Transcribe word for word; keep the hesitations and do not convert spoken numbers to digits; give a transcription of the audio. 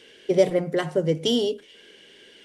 de reemplazo de ti.